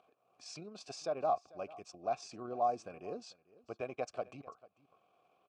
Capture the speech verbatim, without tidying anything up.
seems to set it up like it's less serialized than it is, but then it gets cut deeper.